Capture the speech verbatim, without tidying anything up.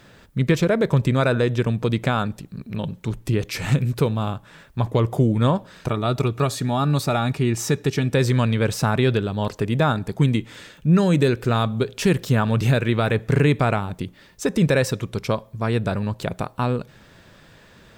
Mi piacerebbe continuare a leggere un po' di canti, non tutti e cento, ma, ma qualcuno. Tra l'altro il prossimo anno sarà anche il settecentesimo anniversario della morte di Dante, quindi noi del club cerchiamo di arrivare preparati. Se ti interessa tutto ciò, vai a dare un'occhiata al